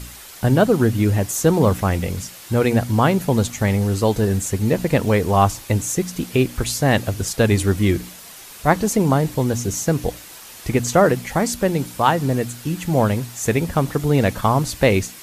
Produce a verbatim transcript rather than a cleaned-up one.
Another review had similar findings, noting that mindfulness training resulted in significant weight loss in sixty-eight percent of the studies reviewed. Practicing mindfulness is simple. To get started, try spending five minutes each morning sitting comfortably in a calm space